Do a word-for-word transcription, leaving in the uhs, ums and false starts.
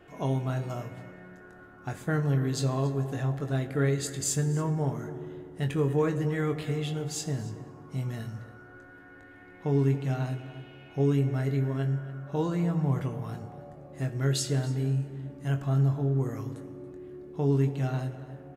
O my love, I firmly resolve with the help of thy grace to sin no more and to avoid the near occasion of sin. Amen. Holy God, Holy Mighty One, Holy Immortal One, have mercy on me and upon the whole world. Holy God,